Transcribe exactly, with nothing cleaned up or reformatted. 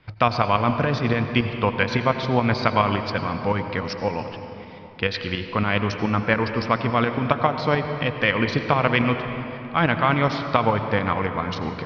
Tasavallan presidentti totesivat Suomessa vallitsevan poikkeusolot. Keskiviikkona eduskunnan perustuslakivaliokunta katsoi, ettei olisi tarvinnut, ainakaan jos tavoitteena oli vain sulkea